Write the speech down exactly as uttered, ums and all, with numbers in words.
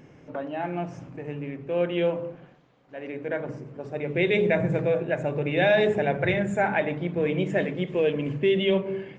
Acompañarnos desde el directorio, la directora Rosario Pérez, gracias a todas las autoridades, a la prensa, al equipo de INISA, al equipo del Ministerio,